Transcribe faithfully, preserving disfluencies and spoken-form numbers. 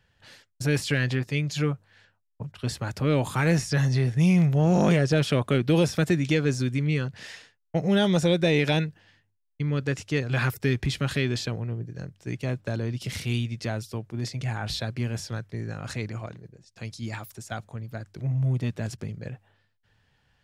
مثلا استرنجر تینگز رو قسمت‌های آخر استرنجر تینگ وای عجب شاهکاری، دو قسمت دیگه به زودی میان. اونم مثلا دقیقاً این مدتی که هفته پیش من خیلی داشتم اونو میدیدم. یکی از دلایلی که خیلی جذاب بودش این که هر شب یه قسمت میدیدم و خیلی حال میداد تا اینکه یه هفته صبر کنی بعد اون مودت از بین بره.